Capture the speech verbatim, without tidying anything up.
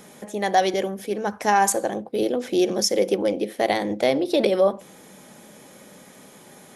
mattina da vedere un film a casa, tranquillo, film, serie T V indifferente. E mi chiedevo,